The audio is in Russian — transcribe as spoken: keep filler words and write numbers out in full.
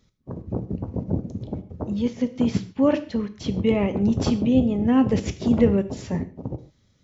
Если ты испортил тебя, ни тебе не надо скидываться.